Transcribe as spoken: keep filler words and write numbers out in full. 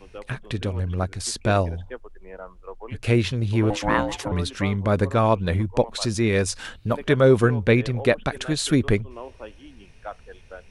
acted on him like a spell. Occasionally he was roused from his dream by the gardener, who boxed his ears, knocked him over and bade him get back to his sweeping.